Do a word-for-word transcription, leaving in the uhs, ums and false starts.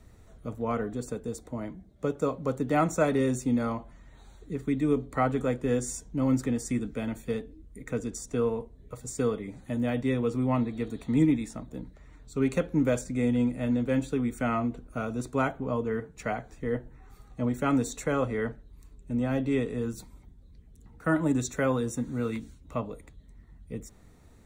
of water just at this point. But the, but the downside is, you know, if we do a project like this, no one's going to see the benefit because it's still a facility. And the idea was we wanted to give the community something. So we kept investigating, and eventually we found uh, this Blackwelder tract here, and we found this trail here. And the idea is, currently this trail isn't really public. It's